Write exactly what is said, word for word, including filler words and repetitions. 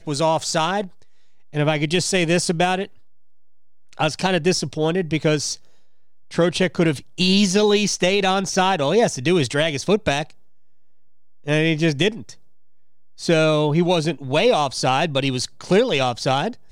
was offside. And if I could just say this about it, I was kind of disappointed because Trocheck could have easily stayed onside. All he has to do is drag his foot back. And he just didn't. So he wasn't way offside, but he was clearly offside.